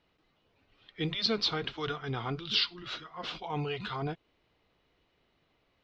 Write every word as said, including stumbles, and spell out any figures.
In dieser Zeit wurde eine Handelsschule für Afroamerikaner